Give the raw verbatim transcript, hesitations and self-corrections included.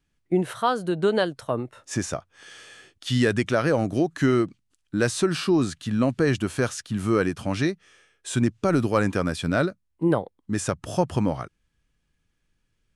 Une phrase de Donald Trump. C'est ça. Qui a déclaré en gros que la seule chose qui l'empêche de faire ce qu'il veut à l'étranger, ce n'est pas le droit à l'international, non, mais sa propre morale.